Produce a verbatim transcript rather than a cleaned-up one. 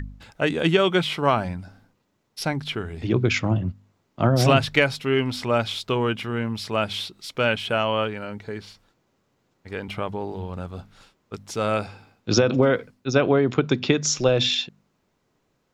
A, a yoga shrine. Sanctuary. A yoga shrine. All right. Slash guest room, slash storage room, slash spare shower, you know, in case I get in trouble or whatever. But uh, is that where is that where you put the kids slash